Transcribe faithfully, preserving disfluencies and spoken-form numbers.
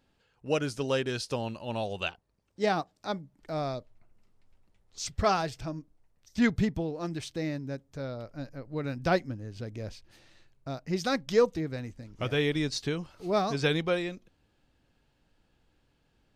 what is the latest on, on all of that? Yeah, I'm uh, surprised how few people understand that uh, uh, what an indictment is, I guess. Uh, he's not guilty of anything yet. Are they idiots too? Well, is anybody in?